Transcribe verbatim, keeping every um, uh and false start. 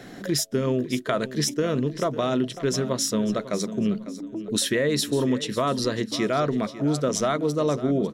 cristão e cada cristã no trabalho de preservação da casa comum. Os fiéis foram motivados a retirar uma cruz das águas da lagoa,